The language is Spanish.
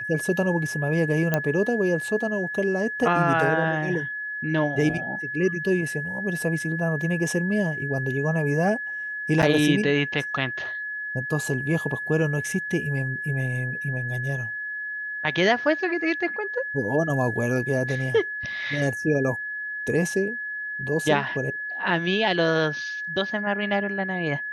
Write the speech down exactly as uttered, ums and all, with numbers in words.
Fui al sótano porque se me había caído una pelota, voy al sótano a buscar la esta y vi todos los regalos. Ah, Y ahí vi no. bicicleta y todo, y decía, no, pero esa bicicleta no tiene que ser mía. Y cuando llegó Navidad y la Ahí te recibí, diste cuenta. entonces el viejo Pascuero no existe y me, y me, y me engañaron. ¿A qué edad fue eso que te diste cuenta? Oh, no me acuerdo qué edad tenía. Debe haber sido a los trece doce Ya, por ahí. a mí a los doce me arruinaron la Navidad.